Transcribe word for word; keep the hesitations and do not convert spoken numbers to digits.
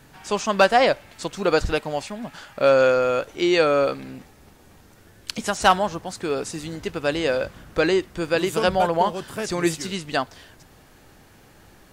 sur le champ de bataille, surtout la batterie de la Convention, euh, et, euh, et sincèrement je pense que ces unités peuvent aller, euh, peuvent aller, peuvent aller vraiment loin si on les utilise bien.